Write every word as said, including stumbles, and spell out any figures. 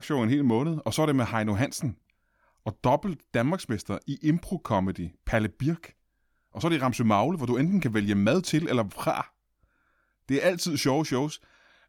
show en hel måned, og så er det med Heino Hansen, og dobbelt Danmarksmester i impro-comedy, Palle Birk. Og så er det i Ramsø Magle, hvor du enten kan vælge mad til eller fra. Det er altid sjove shows.